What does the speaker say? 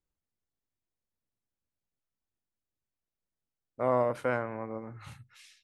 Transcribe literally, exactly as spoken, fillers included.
اه فاهم الموضوع ده.